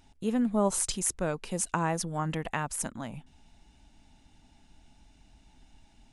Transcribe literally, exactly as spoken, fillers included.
Even whilst he spoke, his eyes wandered absently.